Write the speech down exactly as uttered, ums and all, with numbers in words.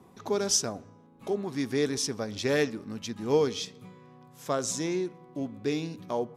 de coração. Como viver esse evangelho no dia de hoje? Fazer o bem ao